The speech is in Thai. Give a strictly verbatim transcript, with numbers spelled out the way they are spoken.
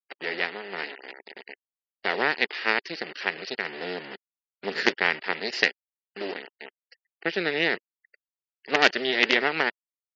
เยอะแยะมากมายแต่ว่าไอ้พาร์ทที่สำคัญไม่ใช่การเริ่มมันคือการทำให้เสร็จด้วยเพราะฉะนั้นเนี่ยเราอาจจะมีไอเดียมากมาย